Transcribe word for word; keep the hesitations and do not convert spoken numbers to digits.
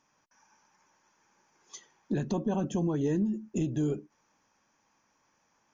La température moyenne est de